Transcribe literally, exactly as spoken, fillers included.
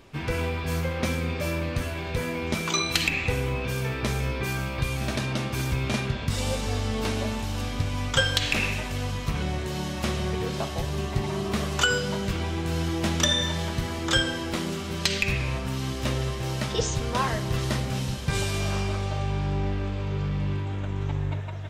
He's smart.